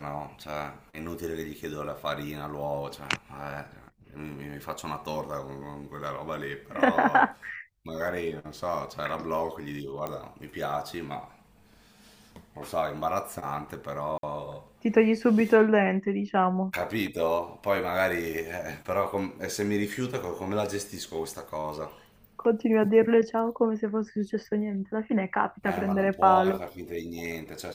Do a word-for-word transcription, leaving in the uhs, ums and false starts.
No, cioè, è inutile che gli chiedo la farina, l'uovo, cioè, vabbè, mi, mi faccio una torta con, con quella roba lì, però magari, non so, cioè, era blog, gli dico, guarda, mi piaci, ma, non so, è imbarazzante, però, Ti togli subito il dente, diciamo. capito? Poi magari, eh, però, com- e se mi rifiuta, co- come la gestisco questa cosa? Continui a dirle ciao come se fosse successo niente. Alla fine capita a Eh, ma non prendere puoi palo. far finta di niente, cioè